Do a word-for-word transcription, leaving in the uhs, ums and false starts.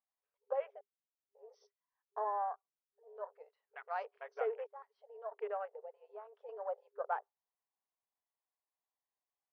both of things are not good, no, right? Exactly. So it's actually not good either, whether you're yanking or whether you've got that